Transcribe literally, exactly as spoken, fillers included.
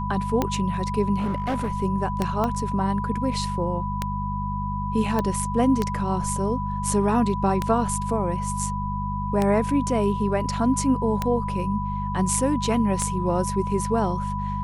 and fortune had given him everything that the heart of man could wish for. He had a splendid castle, surrounded by vast forests, where every day he went hunting or hawking, and so generous he was with his wealth